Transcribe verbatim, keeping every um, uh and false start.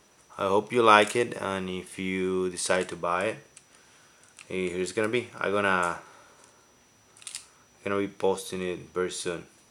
I hope you like it, and if you decide to buy it, here's gonna be I'm gonna gonna be posting it very soon.